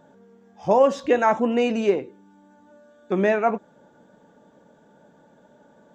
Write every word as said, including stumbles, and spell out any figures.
होश के नाखून नहीं लिए तो मेरे रब